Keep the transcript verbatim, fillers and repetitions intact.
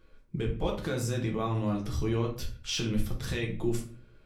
בפודקאסט זה דיברנו על תחרויות של מפתחי גוף